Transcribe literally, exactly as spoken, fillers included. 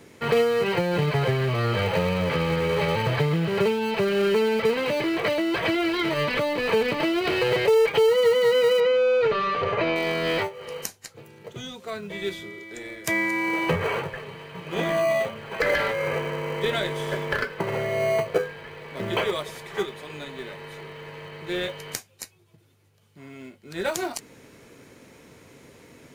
という感じです。えー、ノイズが出ないです。まあ、出てはすけどそんなに出ないです。で、うん、値段が